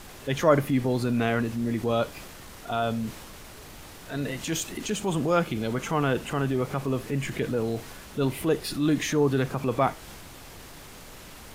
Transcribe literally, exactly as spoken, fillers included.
They tried a few balls in there and it didn't really work, um, and it just it just wasn't working. They were trying to trying to do a couple of intricate little little flicks. Luke Shaw did a couple of back